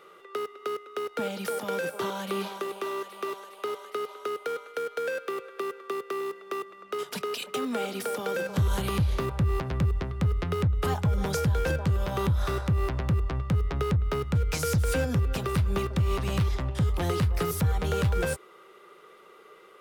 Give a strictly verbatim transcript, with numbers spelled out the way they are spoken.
Ready for the party. We're getting ready for the party. We're almost out the door. 'Cause if you're looking for me, baby, well, you can find me on the